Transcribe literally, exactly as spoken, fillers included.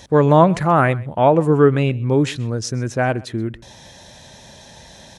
For a long time, Oliver remained motionless in this attitude.